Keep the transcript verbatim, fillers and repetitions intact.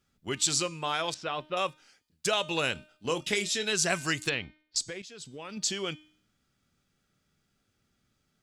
which is a mile south of Dublin. Location is everything. Spacious one, two, and